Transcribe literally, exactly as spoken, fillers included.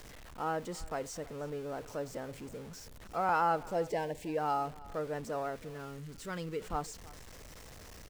Uh, just wait a second, let me like close down a few things. Alright, I've closed down a few uh, programs that were open. Uh, it's running a bit fast.